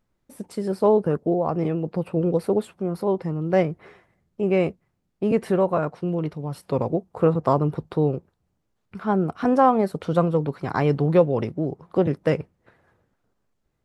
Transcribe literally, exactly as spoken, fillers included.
치즈 써도 되고 아니면 뭐 더 좋은 거 쓰고 싶으면 써도 되는데 이게 이게 들어가야 국물이 더 맛있더라고. 그래서 나는 보통 한 한 장에서 두 장 정도 그냥 아예 녹여버리고 끓일 때